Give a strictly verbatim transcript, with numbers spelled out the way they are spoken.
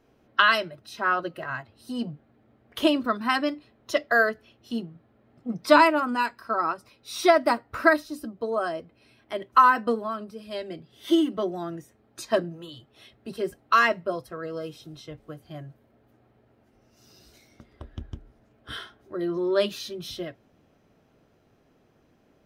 I am a child of God. He came from heaven to earth. He died on that cross, shed that precious blood, and I belong to him and he belongs to me because I built a relationship with him. Relationship.